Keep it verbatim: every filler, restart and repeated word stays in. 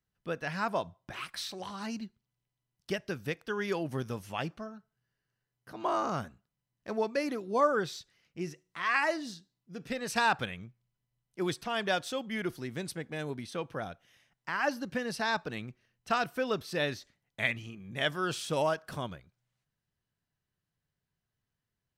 But to have a backslide get the victory over the Viper? Come on. And what made it worse is as the pin is happening, it was timed out so beautifully, Vince McMahon will be so proud. As the pin is happening, Todd Phillips says, and he never saw it coming.